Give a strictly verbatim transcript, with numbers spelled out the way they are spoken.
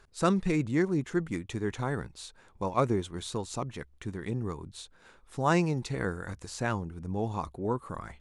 Some paid yearly tribute to their tyrants, while others were still subject to their inroads, flying in terror at the sound of the Mohawk war cry.